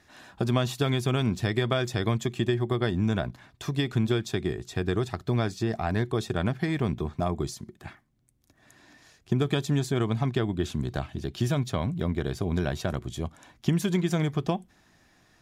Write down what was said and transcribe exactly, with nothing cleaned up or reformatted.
하지만 시장에서는 재개발, 재건축 기대 효과가 있는 한 투기 근절책이 제대로 작동하지 않을 것이라는 회의론도 나오고 있습니다. 김덕기 아침 뉴스 여러분 함께하고 계십니다. 이제 기상청 연결해서 오늘 날씨 알아보죠. 김수진 기상 리포터.